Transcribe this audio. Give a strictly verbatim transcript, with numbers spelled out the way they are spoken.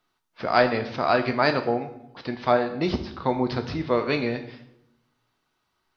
Für eine Verallgemeinerung auf den Fall nicht-kommutativer Ringe